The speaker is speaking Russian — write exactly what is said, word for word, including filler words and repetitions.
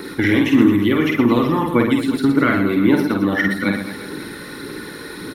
Женщинам и девочкам должно отводиться центральное место в наших стратегиях.